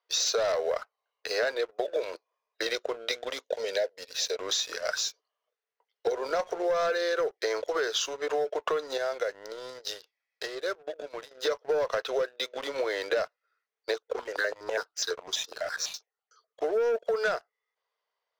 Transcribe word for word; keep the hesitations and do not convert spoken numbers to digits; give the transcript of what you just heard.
ssaawa era n'ebbugumu biri ku diguli kumi na bbiri Celsius. Olunaku lwa leero enkuba esuubirwa okutonnya nga nnyingi era ebbugumu lijja kuba wakati wa diguli mwenda ne kkumi na nnya Celsius. Ku Lwokuna